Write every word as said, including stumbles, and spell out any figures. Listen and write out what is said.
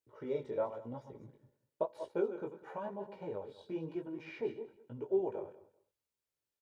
created out of nothing, but spoke of primal chaos being given shape and order.